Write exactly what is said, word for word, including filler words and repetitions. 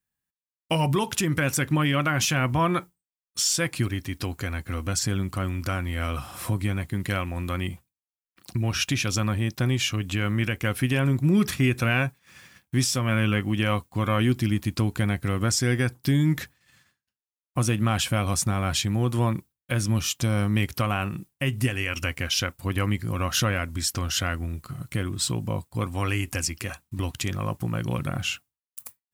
A Blockchain Percek mai adásában security tokenekről beszélünk, Kajun Dániel fogja nekünk elmondani most is, ezen a héten is, hogy mire kell figyelnünk. Múlt hétre visszamenőleg ugye akkor a utility tokenekről beszélgettünk, az egy más felhasználási mód van, ez most még talán egyel érdekesebb, hogy amikor a saját biztonságunk kerül szóba, akkor van létezik-e blockchain alapú megoldás.